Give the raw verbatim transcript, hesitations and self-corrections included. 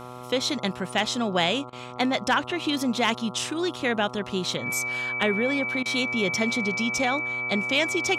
efficient and professional way, and that Doctor Hughes and Jackie truly care about their patients. I really appreciate the attention to detail and fancy technology